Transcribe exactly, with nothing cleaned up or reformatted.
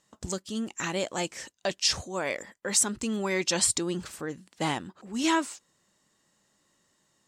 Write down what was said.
looking at it like a chore or something we're just doing for them. We have